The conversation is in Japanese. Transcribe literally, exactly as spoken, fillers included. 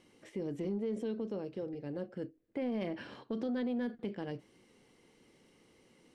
癖は全然そういうことが興味がなくって、大人になってから